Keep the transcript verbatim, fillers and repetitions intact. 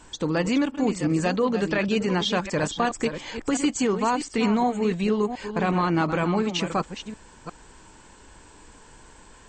что Владимир Путин незадолго до трагедии на шахте Распадской посетил в Австрии новую виллу Романа Абрамовича Фактически